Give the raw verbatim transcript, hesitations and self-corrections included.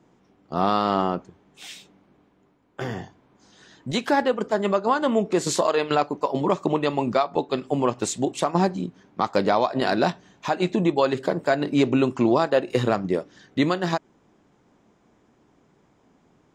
Ah, tu. Jika ada bertanya bagaimana mungkin seseorang yang melakukan umrah kemudian menggabungkan umrah tersebut bersama haji, maka jawabnya adalah hal itu dibolehkan kerana ia belum keluar dari ihram dia. Di mana